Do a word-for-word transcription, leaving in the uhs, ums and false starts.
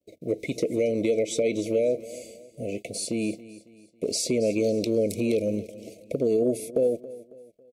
repeat it round the other side as well. As you can see, the same again going here on probably all, all